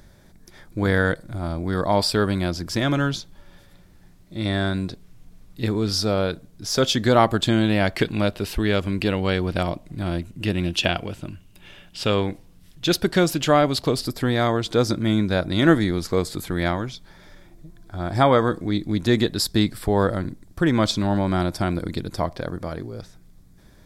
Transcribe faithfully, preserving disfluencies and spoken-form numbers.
where uh, we were all serving as examiners, and it was uh, such a good opportunity. I couldn't let the three of them get away without uh, getting a chat with them. So just because the drive was close to three hours doesn't mean that the interview was close to three hours. Uh, however, we, we did get to speak for a pretty much the normal amount of time that we get to talk to everybody with.